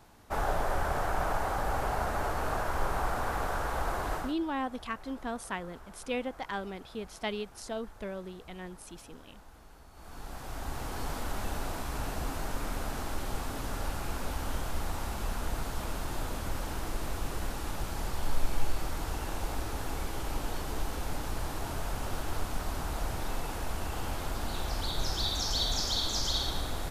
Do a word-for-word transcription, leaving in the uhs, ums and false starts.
Meanwhile, the captain fell silent and stared at the element he had studied so thoroughly and unceasingly.